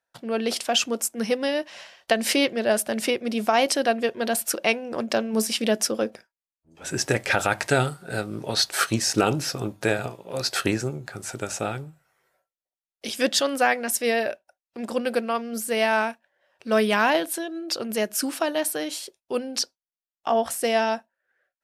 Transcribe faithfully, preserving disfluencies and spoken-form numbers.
nur lichtverschmutzten Himmel, dann fehlt mir das, dann fehlt mir die Weite, dann wird mir das zu eng und dann muss ich wieder zurück. Was ist der Charakter ähm, Ostfrieslands und der Ostfriesen? Kannst du das sagen? Ich würde schon sagen, dass wir im Grunde genommen sehr loyal sind und sehr zuverlässig und auch sehr